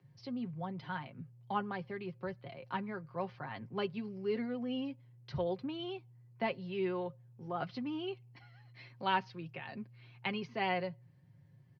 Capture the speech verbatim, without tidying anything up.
to me one time on my thirtieth birthday. I'm your girlfriend. Like, you literally told me that you loved me last weekend. And he said,